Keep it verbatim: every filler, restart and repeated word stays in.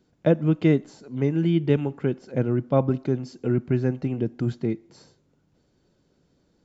advocates mainly Democrats and Republicans representing the two states